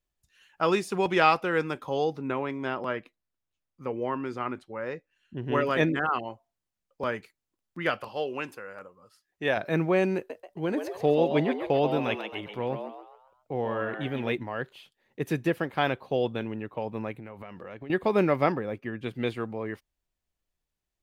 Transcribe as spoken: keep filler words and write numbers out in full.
at least we'll be out there in the cold knowing that like the warm is on its way. Mm-hmm. Where like and, now, like we got the whole winter ahead of us. Yeah, and when when it's when cold, cold, when you're, when you're cold, cold in like, like April, April or even late March, it's a different kind of cold than when you're cold in like November. Like when you're cold in November, like you're just miserable. You're